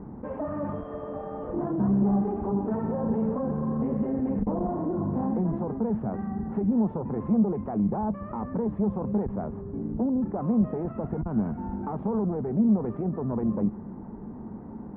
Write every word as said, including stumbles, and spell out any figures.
En Sorpresas, seguimos ofreciéndole calidad a precios sorpresas. Únicamente esta semana, a solo nueve mil novecientos noventa y cinco.